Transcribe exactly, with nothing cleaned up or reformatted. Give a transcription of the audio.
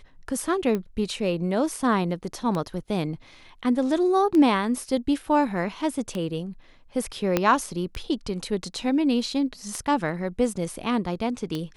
Cassandra betrayed no sign of the tumult within, and the little old man stood before her hesitating, his curiosity piqued into a determination to discover her business and identity.